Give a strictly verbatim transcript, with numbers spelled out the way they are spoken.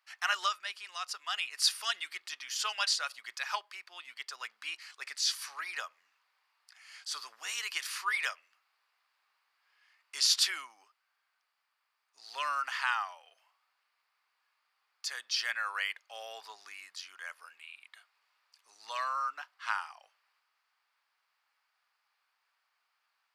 And I love making lots of money. It's fun. You get to do so much stuff. You get to help people. You get to like be like it's freedom. So the way to get freedom is to learn how to generate all the leads you'd ever need. Learn how.